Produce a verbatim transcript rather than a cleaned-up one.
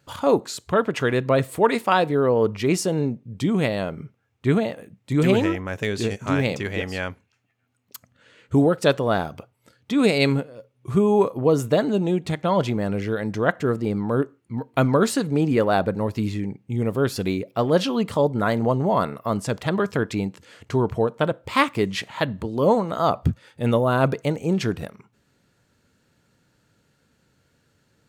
hoax perpetrated by forty-five-year-old Jason Duham. Duham? Duham? Duham. I think it was Duham, Duham, Duham yes. yeah. Who worked at the lab. Duham, who was then the new technology manager and director of the Immer- Immersive Media Lab at Northeastern University, allegedly called nine one one on September thirteenth to report that a package had blown up in the lab and injured him.